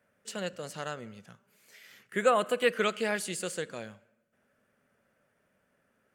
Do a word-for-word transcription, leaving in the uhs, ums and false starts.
실천했던 사람입니다. 그가 어떻게 그렇게 할 수 있었을까요?